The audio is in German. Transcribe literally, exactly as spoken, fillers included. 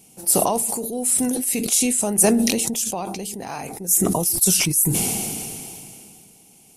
dazu aufgerufen, Fidschi von sämtlichen sportlichen Ereignissen auszuschließen.